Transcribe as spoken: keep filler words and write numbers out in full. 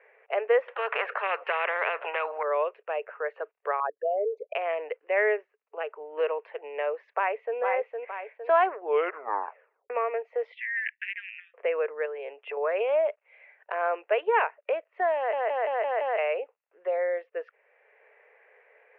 And this book is called Daughter of No World by Carissa Broadbent, and there's like little to no spice in this. Spice and spice and so I would. Mom and sister, I don't know if they would really enjoy it. Um, but yeah, it's a. Uh, uh, uh, there's this